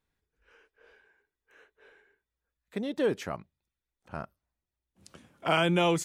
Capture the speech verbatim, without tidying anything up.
Can you do a Trump, Pat? Uh, no,